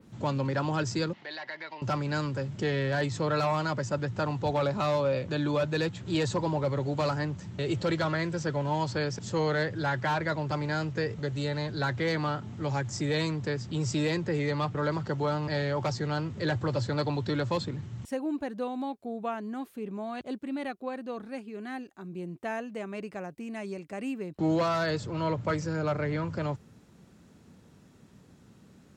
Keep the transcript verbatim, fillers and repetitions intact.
Cuando miramos al cielo, ver la carga contaminante que hay sobre La Habana a pesar de estar un poco alejado de, del lugar del hecho, y eso como que preocupa a la gente. Eh, históricamente se conoce sobre la carga contaminante que tiene la quema, los accidentes, incidentes y demás problemas que puedan eh, ocasionar la explotación de combustibles fósiles. Según Perdomo, Cuba no firmó el primer acuerdo regional ambiental de América Latina y el Caribe. Cuba es uno de los países de la región que no